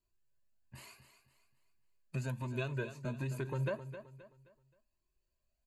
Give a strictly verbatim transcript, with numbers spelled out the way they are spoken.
Pues en Fundiandes, ¿no te diste cuenta?